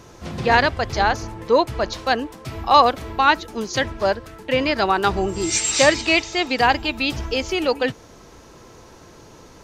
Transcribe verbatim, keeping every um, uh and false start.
ग्यारह पचास, दो पचपन और पाँच उनसठ पर ट्रेनें रवाना होंगी। चर्च गेट से विरार के बीच एसी लोकल